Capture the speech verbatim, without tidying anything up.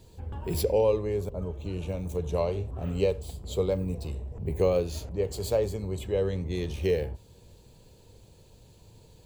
It's always an occasion for joy and yet solemnity, because the exercise in which we are engaged here